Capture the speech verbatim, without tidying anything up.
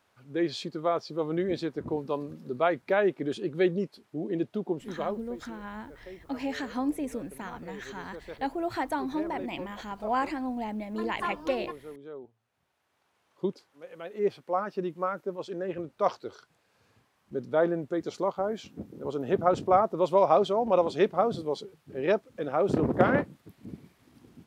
deze situatie waar we nu in zitten komt dan erbij kijken. Dus ik weet niet hoe in de toekomst überhaupt คุณลูกค้าโอเคค่ะห้องสี่ศูนย์สามนะคะแล้วคุณลูกค้าจองห้องแบบไหนมาคะเพราะว่าทางโรงแรมเนี่ยมีหลายแพ็คเกจ Goed, mijn eerste plaatje die ik maakte was in negenentachtig. Met Wijlen Peter Slaghuis. Dat was een hip house plaat. Dat was wel house al, maar dat was hip house. Dat was rap en house door elkaar.